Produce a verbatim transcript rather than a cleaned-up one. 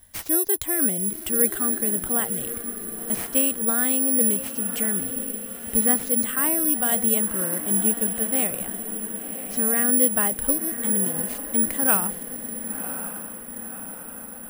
Still determined to reconquer the Palatinate, a state lying in the midst of Germany, possessed entirely by the Emperor and Duke of Bavaria, surrounded by potent enemies and cut off